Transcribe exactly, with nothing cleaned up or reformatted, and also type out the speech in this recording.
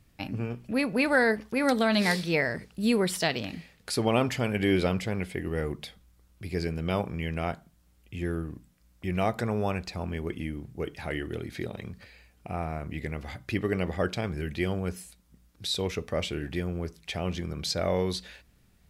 Mm-hmm. We we were we were learning our gear. You were studying. So what I'm trying to do is I'm trying to figure out, because in the mountain you're not you're you're not going to want to tell me what you what how you're really feeling. Um, you're gonna have people are gonna have a hard time. They're dealing with social pressure. They're dealing with challenging themselves.